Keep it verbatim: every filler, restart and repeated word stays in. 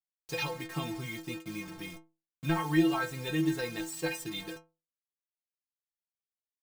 to help become who you think you need to be. Not realizing that it is a necessity that